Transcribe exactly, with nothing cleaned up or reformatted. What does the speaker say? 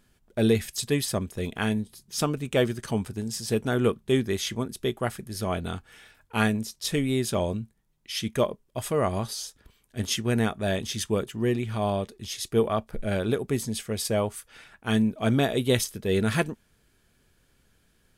a lift to do something, and somebody gave her the confidence and said, no, look, do this. She wanted to be a graphic designer, and two years on, she got off her arse and she went out there and she's worked really hard and she's built up a little business for herself. And I met her yesterday, and I hadn't